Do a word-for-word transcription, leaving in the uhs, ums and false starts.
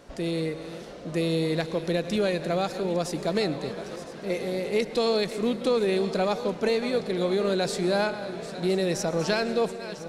de, de las cooperativas de trabajo básicamente. Eh, esto es fruto de un trabajo previo que el gobierno de la ciudad viene desarrollando.